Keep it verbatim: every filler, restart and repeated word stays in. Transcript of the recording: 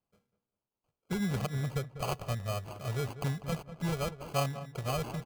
Irgendwie hat sich das daran an. Also es ging erst hier das dann dreißig